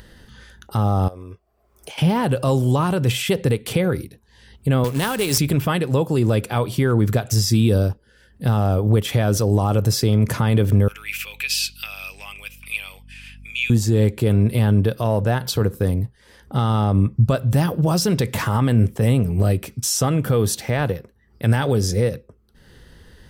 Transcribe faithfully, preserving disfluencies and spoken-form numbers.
um, had a lot of the shit that it carried. You know, nowadays you can find it locally. Like out here, we've got Zia, uh, which has a lot of the same kind of nerdery focus, uh, along with, you know, music and, and all that sort of thing. Um, but that wasn't a common thing. Like Suncoast had it, and that was it.